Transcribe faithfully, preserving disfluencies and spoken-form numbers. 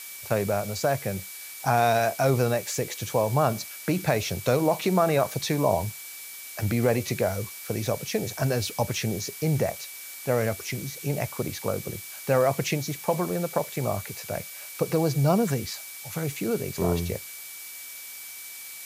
I'll tell you about in a second, uh, over the next six to twelve months. Be patient. Don't lock your money up for too long, and be ready to go for these opportunities. And there's opportunities in debt. There are opportunities in equities globally. There are opportunities probably in the property market today. But there was none of these, or very few of these mm. last year.